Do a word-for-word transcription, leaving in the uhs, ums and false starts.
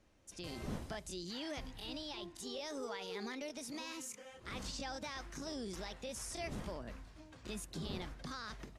Dude, but do you have any idea who I am under this mask? I've shelled out clues like this surfboard, this can of pop,